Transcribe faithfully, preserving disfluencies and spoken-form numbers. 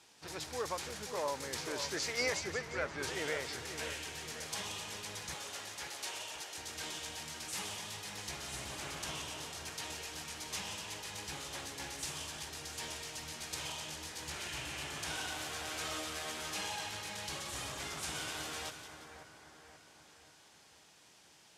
Er is een spoor van teruggekomen is, dus het is de eerste windpret dus in wezen.